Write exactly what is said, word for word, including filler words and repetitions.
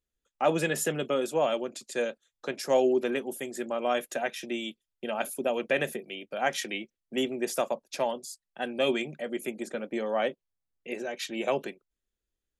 I was in a similar boat as well. I wanted to control the little things in my life to actually, you know, I thought that would benefit me. But actually, leaving this stuff up to chance and knowing everything is going to be all right is actually helping.